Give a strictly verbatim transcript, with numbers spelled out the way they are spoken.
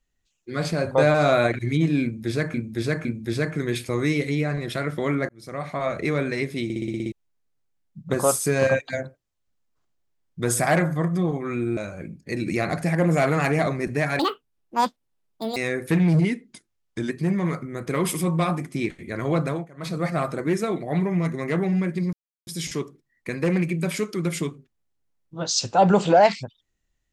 المشهد ده بس جميل بشكل بشكل بشكل مش طبيعي، يعني مش عارف اقول لك بصراحة ايه ولا ايه فيه. افتكرت بس افتكرت بس عارف برضو ال... ال... يعني اكتر حاجة انا زعلان عليها او متضايق عليها فيلم هيت. الاتنين ما, ما طلعوش قصاد بعض كتير، يعني هو ده هو كان مشهد واحد على ترابيزة وعمره ما ما جابهم هما الاتنين في نفس الشوت، كان دايما يجيب ده في شوت وده في شوت. بس اتقابلوا في الاخر.